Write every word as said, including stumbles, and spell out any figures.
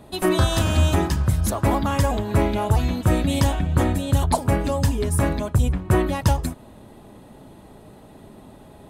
So come around and you wine for me now, me now. Your waist and your tip and your top.